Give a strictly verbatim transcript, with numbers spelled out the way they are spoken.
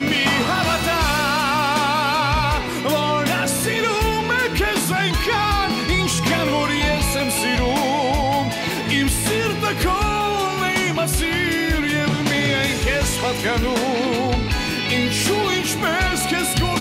Որ նա սիրում է քեզ այնքան, ինչքան որ ես եմ սիրում, իմ սիրտը քոն է իմացիր, և միայն քեզ պատկանում, ինչու ինչպես քեզ